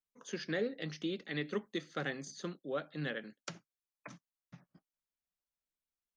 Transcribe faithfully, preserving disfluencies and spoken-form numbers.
Zu schnell entsteht eine Druckdifferenz zum Ohrinneren.